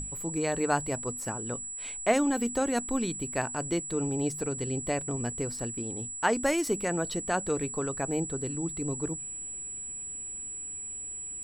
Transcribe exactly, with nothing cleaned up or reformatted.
Profughi arrivati a Pozzallo. È una vittoria politica, ha detto il ministro dell'Interno Matteo Salvini. Ai paesi che hanno accettato il ricollocamento dell'ultimo gruppo